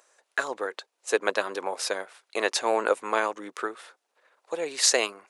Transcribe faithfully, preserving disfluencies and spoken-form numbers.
"Albert," said Madame de Morcerf, in a tone of mild reproof, "what are you saying?